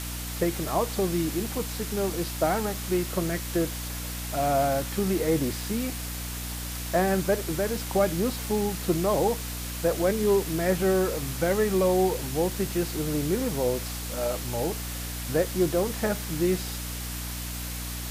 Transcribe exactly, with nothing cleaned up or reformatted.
taken out, so the input signal is directly connected uh, to the A D C, and that, that is quite useful to know that when you measure very low voltages in the millivolts uh, mode, that you don't have this